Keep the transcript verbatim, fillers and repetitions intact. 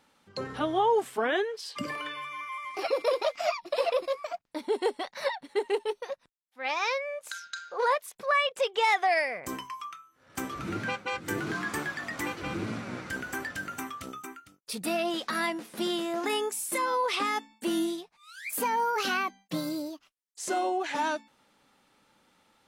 Hello, friends! Friends? Let's play together! Today I'm feeling so happy. So happy. So happy.